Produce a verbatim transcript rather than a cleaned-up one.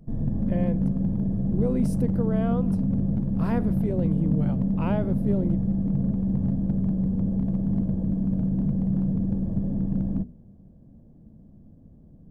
And will he stick around? I have a feeling he will. I have a feeling he...